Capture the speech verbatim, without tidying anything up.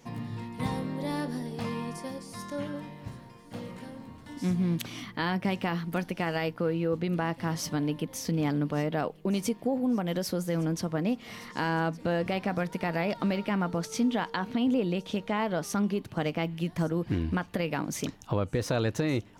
गायिका वर्तिका राईको यो बिम्ब आकाश भन्ने गीत सुनिहाल्नुभयो र उनी चाहिँ को हुन् भनेर सोच्दै हुनुहुन्छ भने गायिका वर्तिका राई अमेरिकामा बस्छिन् र आफैले लेखेका र सङ्गीत भरेका गीतहरू मात्रै गाउँछिन्। अब पेसाले चाहिँ